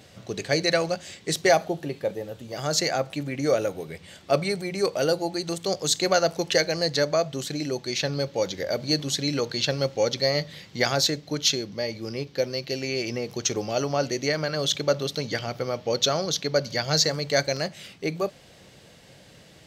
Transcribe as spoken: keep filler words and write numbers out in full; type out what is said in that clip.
आपको दिखाई दे रहा होगा, इस पर आपको क्लिक कर देना। तो यहाँ से आपकी वीडियो अलग हो गई। अब ये वीडियो अलग हो गई दोस्तों, उसके बाद आपको क्या करना है, जब आप दूसरी लोकेशन में पहुँच गए, अब ये दूसरी लोकेशन में पहुँच गए हैं, यहाँ से कुछ मैं यूनिक करने के लिए इन्हें कुछ रुमाल उमाल दे दिया है मैंने। उसके बाद दोस्तों यहाँ पर मैं पहुँचा हूँ। उसके बाद यहाँ से हमें क्या करना है, एक बार